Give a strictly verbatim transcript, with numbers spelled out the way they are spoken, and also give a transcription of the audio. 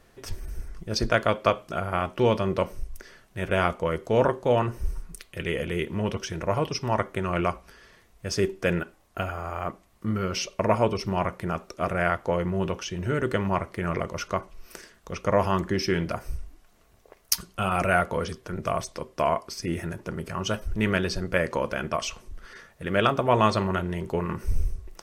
ja sitä kautta ää, tuotanto niin reagoi korkoon, eli, eli muutoksiin rahoitusmarkkinoilla, ja sitten ää, myös rahoitusmarkkinat reagoi muutoksiin hyödykemarkkinoilla, koska, koska rahan kysyntä ää, reagoi sitten taas tota, siihen, että mikä on se nimellisen P K T:n taso. Eli meillä on tavallaan semmoinen niin kuin